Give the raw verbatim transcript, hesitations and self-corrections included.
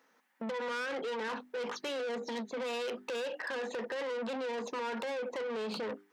Demand enough experience to today take her second engineer's motor examination.